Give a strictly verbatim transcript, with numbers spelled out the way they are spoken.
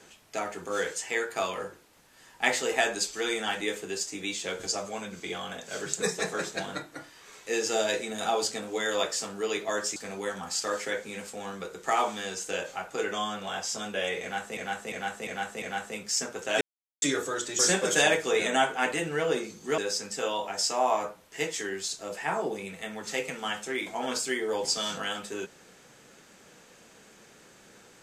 Doctor Burritt's hair color. I actually had this brilliant idea for this T V show because I've wanted to be on it ever since the first one. Is, uh, you know, I was going to wear like some really artsy, going to wear my Star Trek uniform, but the problem is that I put it on last Sunday, and I think, and I think, and I think, and I think, and I think sympathetic. To your first issue. Sympathetically, and I, I didn't really realize this until I saw pictures of Halloween, and we're taking my three, almost three-year-old son around to the